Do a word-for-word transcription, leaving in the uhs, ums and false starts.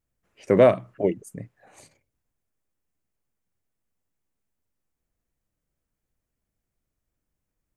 人が多いですね。